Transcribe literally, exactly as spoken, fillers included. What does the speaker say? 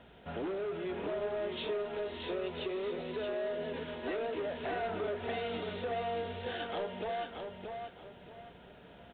Will you mention the switches then? Will you ever be safe?